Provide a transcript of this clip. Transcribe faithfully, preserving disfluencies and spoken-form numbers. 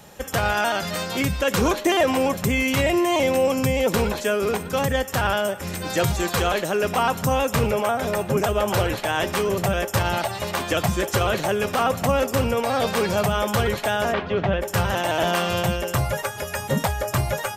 इत झूठे मुठी एने ओने हुचल करता, जब से चढ़ल बा फगुनवा बुढ़वा मल्टा जोहता, जब से चढ़ल बा फगुनवा बुढ़वा मल्टा जोहता।